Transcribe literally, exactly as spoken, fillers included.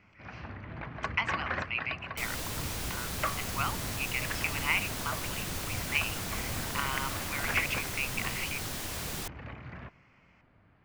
as well as me being in there um, as well. You get a Q and A monthly with me. Um, we're introducing a few